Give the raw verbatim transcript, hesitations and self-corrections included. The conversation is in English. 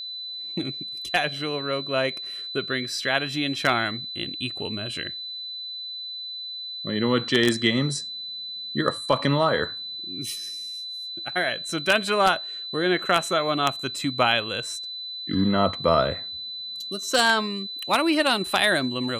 Casual roguelike that brings strategy and charm in equal measure. Well, you know what, Jay's Games? You're a fucking liar. All right, so Dungelot, we're going to cross that one off the to buy list. Do not buy. Let's, um, why don't we hit on Fire Emblem real